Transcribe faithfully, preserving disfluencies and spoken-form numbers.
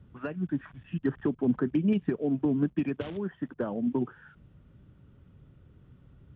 За ниточку, сидя в теплом кабинете, он был на передовой всегда, он был